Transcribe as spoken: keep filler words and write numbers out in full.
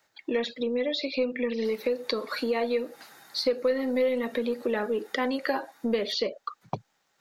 Los primeros ejemplos del efecto giallo se pueden ver en la película británica "Berserk".